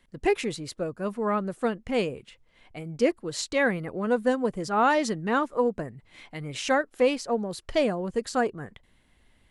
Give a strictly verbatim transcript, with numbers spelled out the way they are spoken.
The pictures he spoke of were on the front page, and Dick was staring at one of them with his eyes and mouth open, and his sharp face almost pale with excitement.